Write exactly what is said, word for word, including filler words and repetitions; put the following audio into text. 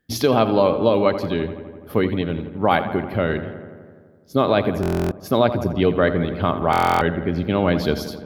you still have a lot, a lot of work to do before you can even write good code. It's not like it's a, it's not like it's a deal breaker that you can't write code, because you can always just